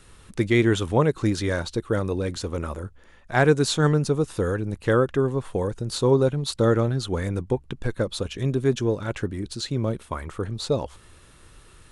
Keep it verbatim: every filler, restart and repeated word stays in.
The gaiters of one ecclesiastic round the legs of another, added the sermons of a third and the character of a fourth, and so let him start on his way in the book to pick up such individual attributes as he might find for himself.